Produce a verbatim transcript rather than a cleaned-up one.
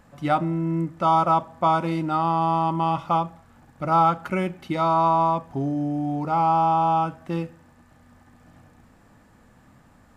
Yantaraparinamaha prakritya purate.